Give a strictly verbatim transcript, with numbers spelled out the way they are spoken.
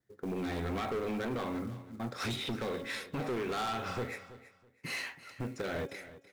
Có một ngày mà má tôi không đánh đòn nữa, má tôi rồi, má tôi la rồi. Trời.